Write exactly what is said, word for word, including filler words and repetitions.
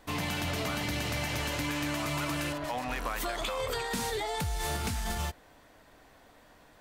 Only by technology.